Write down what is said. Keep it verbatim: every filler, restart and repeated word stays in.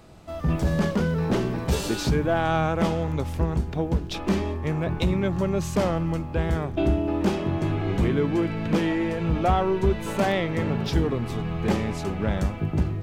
They sit out on the front porch in the evening when the sun went down. Willie would play and Larry would sing and the children would dance around.